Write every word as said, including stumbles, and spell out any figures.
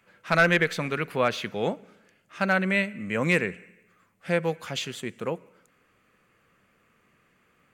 하나님의 백성들을 구하시고 하나님의 명예를 회복하실 수 있도록